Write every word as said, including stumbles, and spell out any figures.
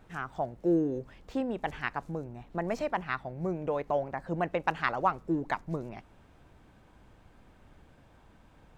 หาของกูที่มีปัญหากับมึงไงมันไม่ใช่ปัญหาของมึงโดยตรงแต่คือมันเป็นปัญหาระหว่างกูกับมึงไง